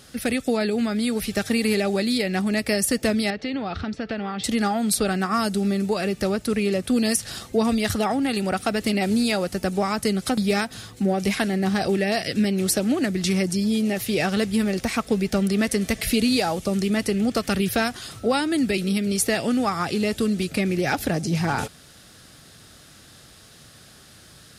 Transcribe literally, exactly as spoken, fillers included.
الفريق الأممي وفي تقريره الأولي أن هناك ستمائة وخمسة وعشرين عنصرا عادوا من بؤر التوتر إلى تونس وهم يخضعون لمراقبة أمنية وتتبعات قضائية، موضحا أن هؤلاء من يسمون بالجهاديين في أغلبهم التحقوا بتنظيمات تكفيرية أو تنظيمات متطرفة، ومن بينهم نساء وعائلات بكامل أفرادها.